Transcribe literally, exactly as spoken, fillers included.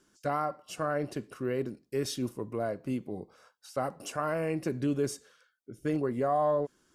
Stop trying to create an issue for Black people. Stop trying to do this thing where y'all